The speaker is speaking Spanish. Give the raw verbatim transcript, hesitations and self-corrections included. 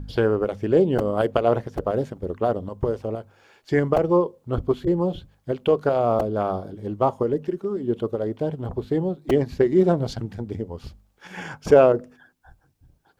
sé brasileño, hay palabras que se parecen, pero claro, no puedes hablar. Sin embargo, nos pusimos, él toca la- el bajo eléctrico y yo toco la guitarra, nos pusimos y enseguida nos entendimos. O sea,